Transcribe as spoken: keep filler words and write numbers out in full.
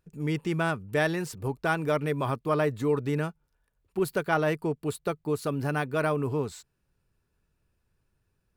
मितिमा ब्यालेन्स भुक्तान गर्ने महत्त्वलाई जोड दिन पुस्तकालयको पुस्तकको सम्झना गराउनुहोस्।